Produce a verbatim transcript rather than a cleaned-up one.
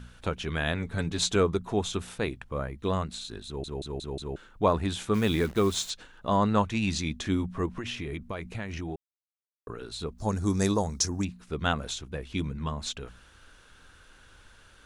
Such a man can disturb the course of fate by glances, or, or, or, or, while his familiar ghosts are not easy to propitiate by casual upon whom they long to wreak the malice of their human master.